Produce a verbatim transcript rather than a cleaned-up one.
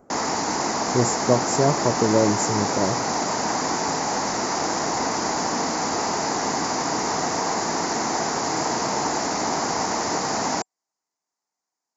Is Floxia popular in Singapore?